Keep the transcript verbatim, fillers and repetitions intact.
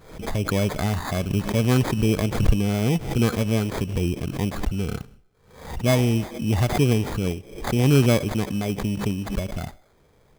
take work are hard because everyone should be entrepreneurial, but not everyone should be an entrepreneur. That is, you have to eventually, the end result is not making things better.